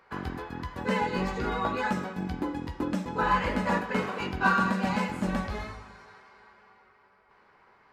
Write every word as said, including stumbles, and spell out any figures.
Felix Junior, cuarenta principales.